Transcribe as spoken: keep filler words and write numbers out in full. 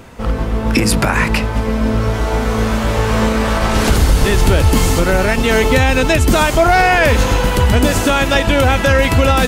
is back. Nisbet, Ferreira again, and this time Moraes! And this time they do have their equaliser.